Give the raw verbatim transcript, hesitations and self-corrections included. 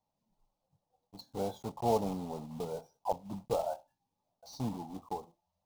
His first recording was "Birth of the Bud", a single recording.